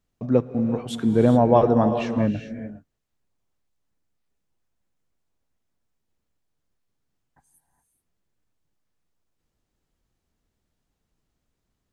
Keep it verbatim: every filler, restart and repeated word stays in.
قبلك ونروح اسكندريه مع بعض، ما عنديش مانع.